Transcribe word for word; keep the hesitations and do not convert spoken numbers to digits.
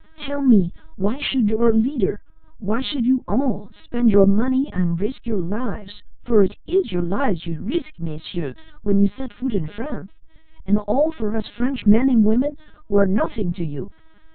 Tell me, why should your leader, why should you all spend your money and risk your lives, for it is your lives you risk, messieurs, when you set foot in France, and all for us French men and women who are nothing to you?